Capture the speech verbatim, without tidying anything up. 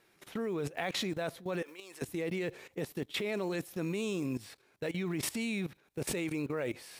through is actually, that's what it means. It's the idea, it's the channel, it's the means that you receive the saving grace.